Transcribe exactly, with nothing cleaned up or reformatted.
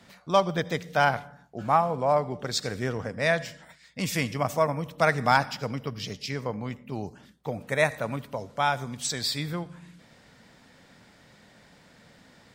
logo detectar o mal, logo prescrever o remédio, enfim, de uma forma muito pragmática, muito objetiva, muito concreta, muito palpável, muito sensível.